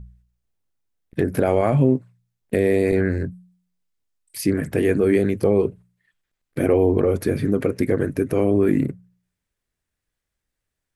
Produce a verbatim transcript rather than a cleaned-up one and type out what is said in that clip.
El trabajo, eh, sí me está yendo bien y todo, pero bro, estoy haciendo prácticamente todo y,